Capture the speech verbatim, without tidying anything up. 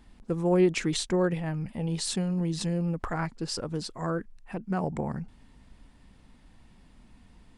The voyage restored him, and he soon resumed the practice of his art at Melbourne.